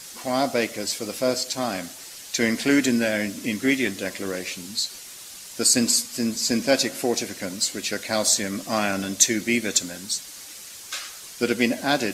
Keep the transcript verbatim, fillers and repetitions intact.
require bakers for the first time to include in their ingredient declarations the syn syn synthetic fortificants, which are calcium, iron and two B vitamins, that have been added